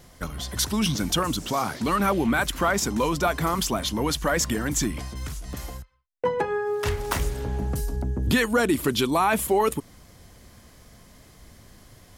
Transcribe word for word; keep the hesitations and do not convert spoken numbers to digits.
Exclusions and terms apply. Learn how we'll match price at Lowe's.com slash lowest price guarantee. Get ready for July fourth.